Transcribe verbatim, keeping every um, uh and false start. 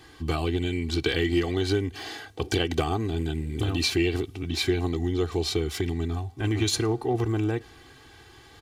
Belgen in, zitten eigen jongens in. Dat trekt aan. En, en ja. die, sfeer, die sfeer van de woensdag was uh, fenomenaal. En nu gisteren ook over mijn lijk.